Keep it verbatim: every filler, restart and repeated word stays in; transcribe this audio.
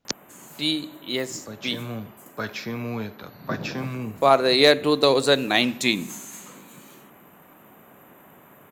T S P. Почему? Почему это? Почему? For the year two thousand nineteen.